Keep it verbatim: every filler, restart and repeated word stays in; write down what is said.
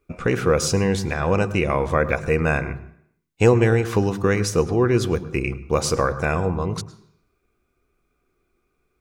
Pray for us sinners, now and at the hour of our death. Amen. Hail Mary, full of grace, the Lord is with thee. Blessed art thou amongst